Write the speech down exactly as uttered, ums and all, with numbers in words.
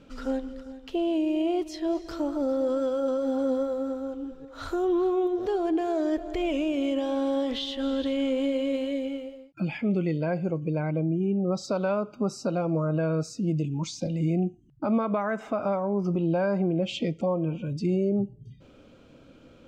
কিছুক্ষণ হামদনা তেরা সুরে। আলহামদুলিল্লাহি রাব্বিল আলামিন ওয়াসসালাতু ওয়াসসালামু আলা সাইয়্যিদিল মুরসালিন আম্মা বা'দ ফাআউযু বিল্লাহি মিনাশ শাইতানির রাজীম